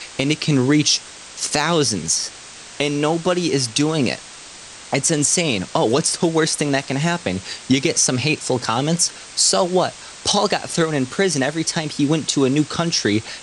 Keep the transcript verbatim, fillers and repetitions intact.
and it can reach thousands, and nobody is doing it. It's insane. Oh, what's the worst thing that can happen? You get some hateful comments? So what? Paul got thrown in prison every time he went to a new country